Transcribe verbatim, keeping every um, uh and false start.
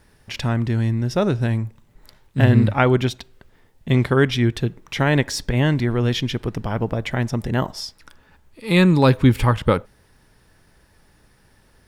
time doing this other thing. Mm-hmm. And I would just encourage you to try and expand your relationship with the Bible by trying something else. And like we've talked about,